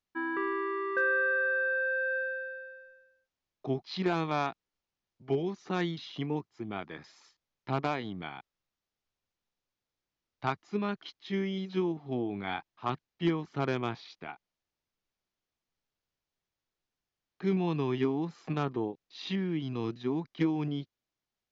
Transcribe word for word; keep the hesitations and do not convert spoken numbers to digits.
こちらは防災下妻です。ただいま竜巻注意情報が発表されました。雲の様子など周囲の状況に